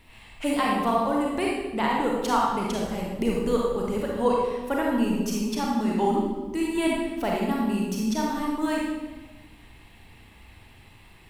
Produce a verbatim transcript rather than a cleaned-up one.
Hình ảnh vòng Olympic đã được chọn để trở thành biểu tượng của Thế vận hội vào năm một nghìn chín trăm mười bốn, tuy nhiên phải đến năm một nghìn chín trăm hai mươi